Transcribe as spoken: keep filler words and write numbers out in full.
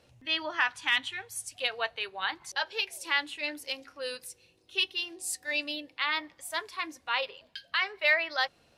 They will have tantrums to get what they want. A pig's tantrums includes kicking, screaming, and sometimes biting. I'm very lucky